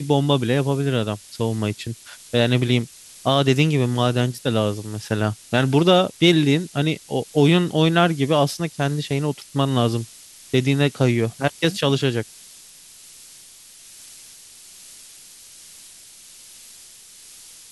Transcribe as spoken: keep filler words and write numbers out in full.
Bir bomba bile yapabilir adam savunma için. Veya ne bileyim, aa dediğin gibi madenci de lazım mesela. Yani burada bildiğin hani o oyun oynar gibi aslında kendi şeyini oturtman lazım. Dediğine kayıyor. Herkes çalışacak.